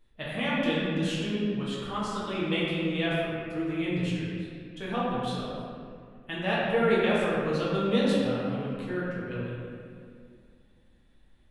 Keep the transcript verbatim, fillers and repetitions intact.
At Hampton, the student was constantly making the effort through the industries to help himself, and that very effort was of immense value in character building.